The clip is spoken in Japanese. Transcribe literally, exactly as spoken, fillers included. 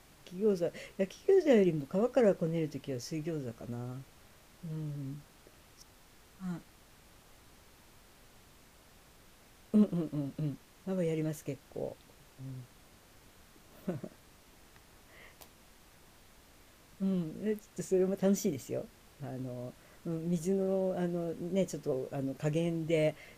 焼き餃子、焼き餃子よりも皮からこねるときは水餃子かな。うん。あ、うんうんうんうん。ママやります結構。うん、でちょっとそれも楽しいですよ。あの、うん、水の、あのね、ちょっとあの加減で